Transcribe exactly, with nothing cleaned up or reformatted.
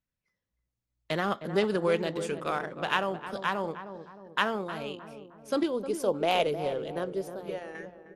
And I maybe the word not disregard, but I don't, I don't, I don't like. Some people get so mad at him, and I'm just like, yeah.